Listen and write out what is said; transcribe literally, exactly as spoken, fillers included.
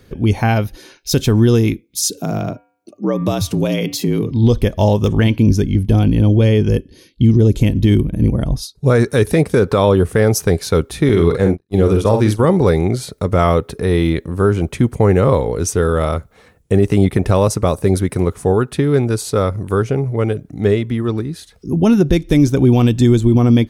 We have such a really uh, robust way to look at all the rankings that you've done in a way that you really can't do anywhere else. Well, I, I think that all your fans think so too. And, you know, there's all these rumblings about a version two point oh. Is there uh, anything you can tell us about things we can look forward to in this uh, version when it may be released? One of the big things that we want to do is we want to make